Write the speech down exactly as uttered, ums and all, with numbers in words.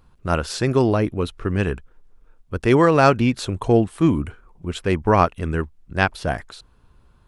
Not a single light was permitted, but they were allowed to eat some cold food, which they brought in their knapsacks.